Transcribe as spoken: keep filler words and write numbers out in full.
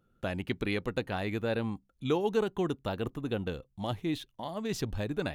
തനിക്ക് പ്രിയപ്പെട്ട കായികതാരം ലോക റെക്കോഡ് തകർത്തത് കണ്ട് മഹേഷ് ആവേശഭരിതനായി.